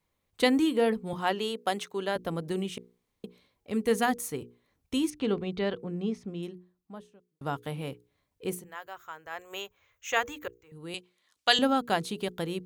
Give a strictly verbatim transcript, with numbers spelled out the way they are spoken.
चंडीगढ़ मोहाली पंचकूला तमद्दुनी इम्तिज़ाज से तीस किलोमीटर उन्नीस मील मशरक़ वाक़ है। इस नागा ख़ानदान में शादी करते हुए पल्लवा कांची के करीब